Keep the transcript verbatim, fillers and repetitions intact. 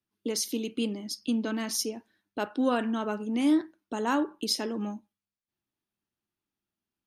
les Filipines, Indonèsia, Papua Nova Guinea, Palau i Salomó.